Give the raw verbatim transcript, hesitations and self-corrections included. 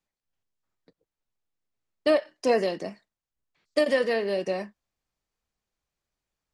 对，对对对，对对对对对。